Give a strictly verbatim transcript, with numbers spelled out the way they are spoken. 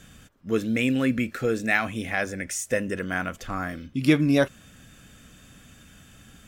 was mainly because now he has an extended amount of time. You give him the extra